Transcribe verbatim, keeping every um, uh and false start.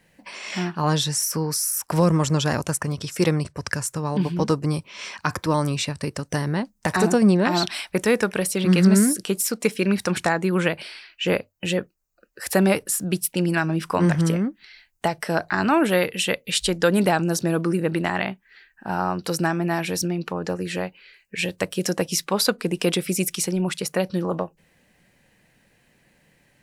ale že sú skôr možno, že aj otázka nejakých firemných podcastov alebo mm-hmm. podobne aktuálnejšia v tejto téme. Tak áno, toto vnímaš? Áno, to je to presne, že keď, mm-hmm. sme, keď sú tie firmy v tom štádiu, že, že, že chceme byť s tými mamami v kontakte, mm-hmm. tak áno, že, že ešte donedávna sme robili webináre. Um, to znamená, že sme im povedali, že, že tak je to taký spôsob, kedy keďže fyzicky sa nemôžete stretnúť, lebo